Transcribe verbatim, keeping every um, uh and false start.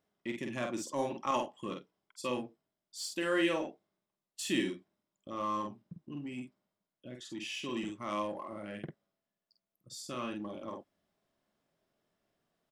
it can have its own output. So stereo two. Um, let me actually show you how I assign my output.